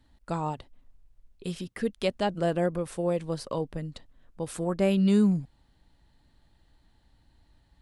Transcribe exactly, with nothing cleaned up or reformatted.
God, if he could get that letter before it was opened, before they knew.